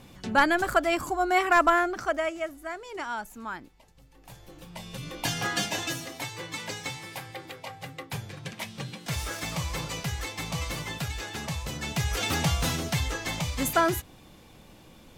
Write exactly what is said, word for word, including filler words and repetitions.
به نام خدای خوب و مهربان، خدای زمین آسمان. دوستان